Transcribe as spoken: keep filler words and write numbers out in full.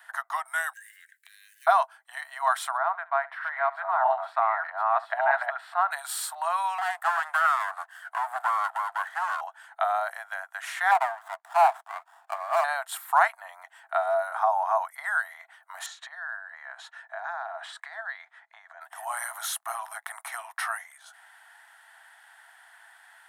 G- good name. Hell, you, you are surrounded by trees on all sides, and as the sun is slowly going down over the, the, the hill, uh, the, the shadows are past it. Uh, it's frightening, uh, how, how eerie, mysterious, ah, scary even. Do I have a spell that can kill trees?